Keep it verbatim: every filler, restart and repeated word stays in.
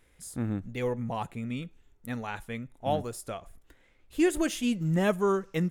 Mm-hmm. They were mocking me and laughing, all mm. this stuff. Here's what she never, in